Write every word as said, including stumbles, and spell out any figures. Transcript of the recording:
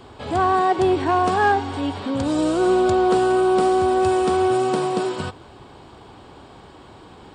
di hatiku.